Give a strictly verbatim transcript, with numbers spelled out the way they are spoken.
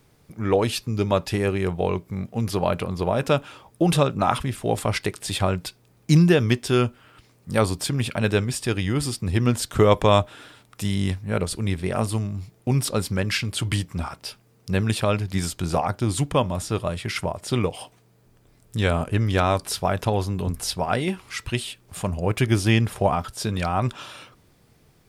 leuchtende Materie, Wolken und so weiter und so weiter. Und halt nach wie vor versteckt sich halt in der Mitte ja so ziemlich einer der mysteriösesten Himmelskörper, die ja das Universum uns als Menschen zu bieten hat. Nämlich halt dieses besagte supermassereiche schwarze Loch. Ja, im Jahr zweitausendzwei, sprich von heute gesehen, vor achtzehn Jahren,